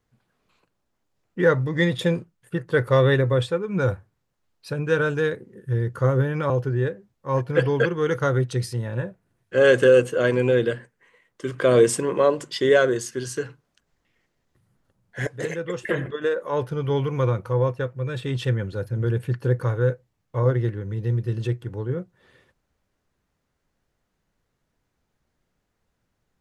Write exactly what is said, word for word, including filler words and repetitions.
Ya bugün için filtre kahveyle başladım da sen de herhalde e, kahvenin altı diye altını doldur böyle kahve içeceksin yani. Evet evet aynen öyle. Türk kahvesinin mant şeyi abi esprisi. Ben de dostum böyle altını doldurmadan kahvaltı yapmadan şey içemiyorum zaten. Böyle filtre kahve ağır geliyor. Midemi delecek gibi oluyor.